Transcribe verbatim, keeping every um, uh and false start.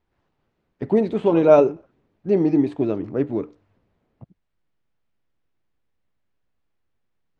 E quindi tu suoni la... Dimmi, dimmi, scusami, vai pure.